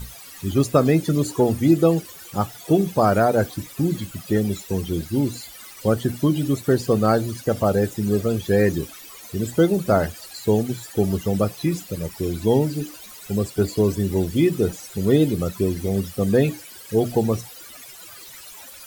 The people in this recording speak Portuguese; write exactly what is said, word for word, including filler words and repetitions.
E justamente nos convidam a comparar a atitude que temos com Jesus com a atitude dos personagens que aparecem no Evangelho e nos perguntar se somos como João Batista, Mateus onze, como as pessoas envolvidas com ele, Mateus onze também, ou como as